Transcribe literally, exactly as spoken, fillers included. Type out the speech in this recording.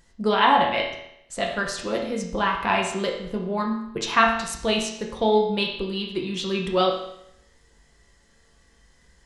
"Glad of it," said Hurstwood, his black eyes lit with a warmth which half displaced the cold make-believe that usually dwelt